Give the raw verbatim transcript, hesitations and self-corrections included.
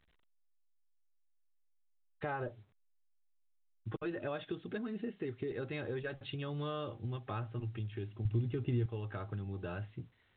Cara, pois é, eu acho que eu super manifestei, porque eu tenho, eu já tinha uma, uma pasta no Pinterest com tudo que eu queria colocar quando eu mudasse.